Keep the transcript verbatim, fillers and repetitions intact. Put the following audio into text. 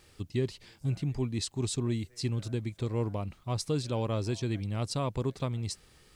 Ieri, în timpul discursului ținut de Viktor Orban. Astăzi, la ora zece dimineața, a apărut la Ministerul